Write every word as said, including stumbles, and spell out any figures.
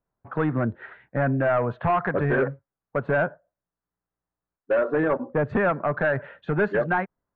Cleveland, and uh, was talking What's to him. That? What's that? That's him. That's him. Okay. So this yep. is nineteen